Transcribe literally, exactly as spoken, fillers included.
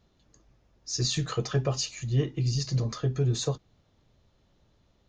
Ces sucres très particuliers existent dans très peu de sortes.